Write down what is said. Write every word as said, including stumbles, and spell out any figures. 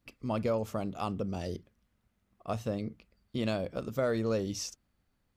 my girlfriend and a mate, I think, you know, at the very least,